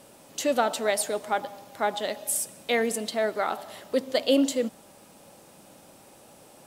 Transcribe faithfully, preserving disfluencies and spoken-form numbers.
two of our terrestrial pro projects, Aries and Terragraph, with the aim to